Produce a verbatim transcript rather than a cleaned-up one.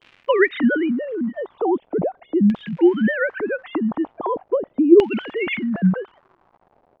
Originally known as Source Productions, Golden Era Productions is part of the organization members.